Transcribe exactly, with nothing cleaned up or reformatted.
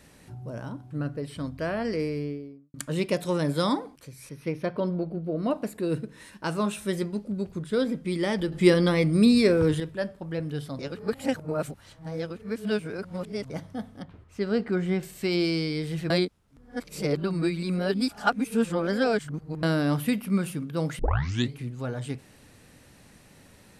Voilà, je m'appelle Chantal et j'ai quatre-vingts ans. C'est, c'est, ça compte beaucoup pour moi parce que avant je faisais beaucoup beaucoup de choses et puis là depuis un an et demi euh, j'ai plein de problèmes de santé. C'est vrai que j'ai fait j'ai fait euh, ensuite je me suis donc j'ai études voilà j'ai